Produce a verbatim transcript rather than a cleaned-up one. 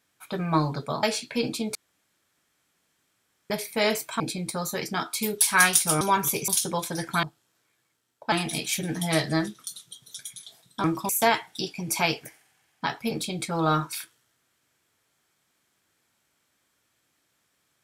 and mouldable. Place your pinching the first pinching tool so it's not too tight, or once it's adjustable for the client, it shouldn't hurt them. On set, you can take that pinching tool off